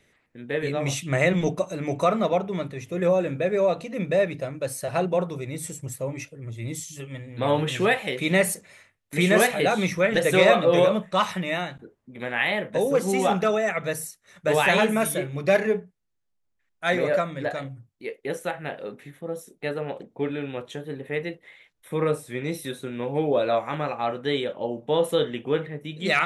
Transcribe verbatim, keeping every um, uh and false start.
امبابي طبعا. مش، ما هي المق... المقارنه برضو، ما انت مش تقولي هو الامبابي، هو اكيد امبابي تمام، بس هل برضو فينيسيوس مستواه مش حلو؟ مش فينيسيوس من ما هو من مش من في وحش. ناس، في مش ناس لا مش وحش وحش، ده بس هو جامد، ده هو جامد طحن يعني. ما انا عارف بس هو السيزون ده هو واقع بس، هو بس هل عايز مثلا ي... مدرب؟ ما ايوه ي... كمل لا كمل. ي- يا اسطى احنا في فرص كذا م... كل الماتشات اللي فاتت فرص فينيسيوس ان هو لو عمل عرضية او باصة لجوان يا هتيجي.